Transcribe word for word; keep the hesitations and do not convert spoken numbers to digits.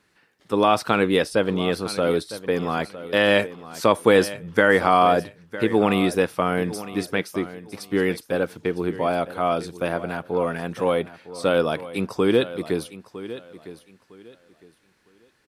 The last kind of, yeah, seven years or so has just been like, eh, software's very hard. People want to use their phones. This makes the experience better for people who buy our cars if they have an Apple or an Android. So, like, include it because...